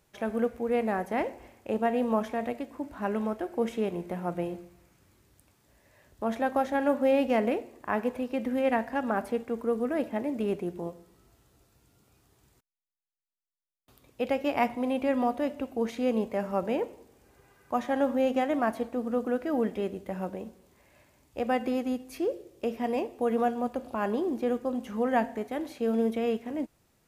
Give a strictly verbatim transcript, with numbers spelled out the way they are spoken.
মশলাগুলো পুড়ে না যায়। এবার এই মশলাটাকে খুব ভালো মতো কষিয়ে নিতে হবে। মশলা কষানো হয়ে গেলে আগে থেকে ধুয়ে রাখা মাছের টুকরোগুলো এখানে দিয়ে দেব। এটাকে এক মিনিটের মতো একটু কষিয়ে নিতে হবে। কষানো হয়ে গেলে মাছের টুকরোগুলোকে উল্টিয়ে দিতে হবে। এবার দিয়ে দিচ্ছি এখানে পরিমাণ মতো পানি, যেরকম ঝোল রাখতে চান সে অনুযায়ী এখানে